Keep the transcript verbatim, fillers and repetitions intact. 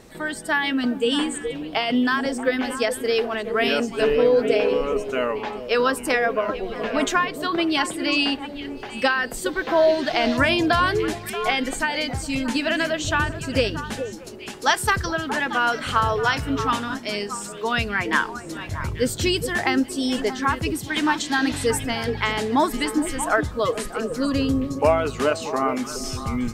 First time in days, and not as grim as yesterday when it rained yesterday, the whole day. It was terrible. It was terrible. We tried filming yesterday, got super cold and rained on, and decided to give it another shot today. Let's talk a little bit about how life in Toronto is going right now. The streets are empty, the traffic is pretty much non-existent, and most businesses are closed, including bars, restaurants,